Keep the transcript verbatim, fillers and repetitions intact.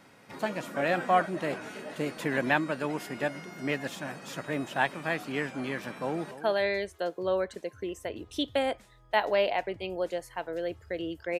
I think it's very important to, to, to remember those who did made the su supreme sacrifice years and years ago. Colors, the lower to the crease that you keep it. That way everything will just have a really pretty gray